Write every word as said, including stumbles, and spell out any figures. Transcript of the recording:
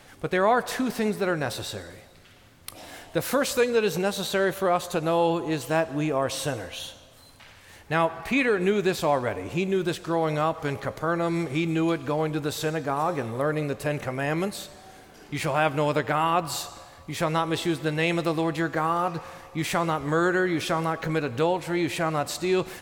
But there are two things that are necessary. The first thing that is necessary for us to know is that we are sinners. Now, Peter knew this already. He knew this growing up in Capernaum. He knew it going to the synagogue and learning the Ten Commandments. You shall have no other gods. You shall not misuse the name of the Lord your God. You shall not murder. You shall not commit adultery. You shall not steal.